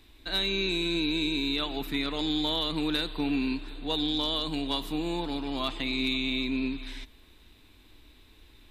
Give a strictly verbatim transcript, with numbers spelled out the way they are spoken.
أن يغفر الله لكم والله غفور رحيم.